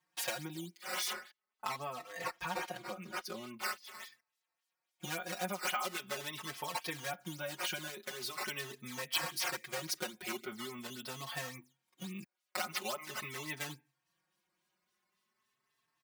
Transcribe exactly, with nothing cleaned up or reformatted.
Family, aber er passt einfach nicht so und ja, einfach schade, weil wenn ich mir vorstelle, wir hatten da jetzt schon eine, eine so schöne Match-Sequenz beim Pay-Per-View und wenn du da noch einen, einen ganz ordentlichen Main-Event